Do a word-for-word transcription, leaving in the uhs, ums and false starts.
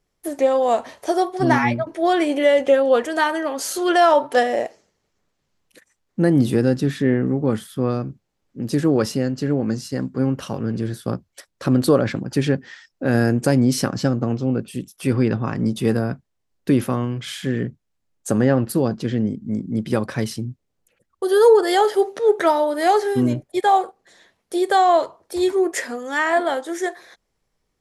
死给我，他都不拿一个嗯，玻璃杯给我，就拿那种塑料杯。那你觉得就是如果说，嗯就是我先，就是我们先不用讨论，就是说他们做了什么，就是嗯、呃在你想象当中的聚聚会的话，你觉得对方是怎么样做，就是你你你比较开心？我觉得我的要求不高，我的要求有点嗯低到低到低入尘埃了。就是